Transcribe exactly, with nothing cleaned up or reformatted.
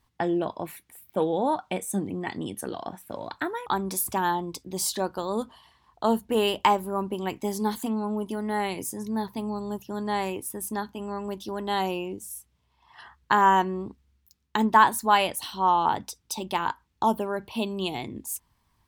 a lot of thought. It's something that needs a lot of thought. And I understand the struggle of be everyone being like, there's nothing wrong with your nose, there's nothing wrong with your nose, there's nothing wrong with your nose. Um, and that's why it's hard to get other opinions.